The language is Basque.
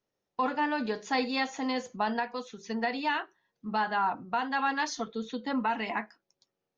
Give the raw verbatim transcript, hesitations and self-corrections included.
Organo-jotzailea zenez bandako zuzendaria, bada banda bana sortu zuten barreak.